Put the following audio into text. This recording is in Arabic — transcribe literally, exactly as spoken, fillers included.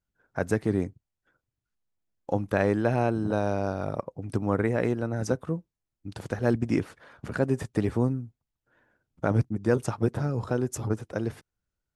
هتذاكر ايه؟ قمت قايل لها ال... قمت موريها ايه اللي انا هذاكره. قمت فاتح لها البي دي اف، فخدت التليفون، فقامت مديها لصاحبتها، وخلت صاحبتها تقلب